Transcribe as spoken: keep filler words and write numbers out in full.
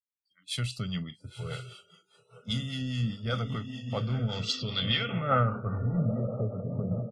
еще что-нибудь такое. И я такой подумал, что, наверное,